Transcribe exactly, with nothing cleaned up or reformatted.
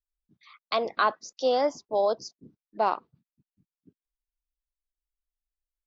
An upscale sports bar.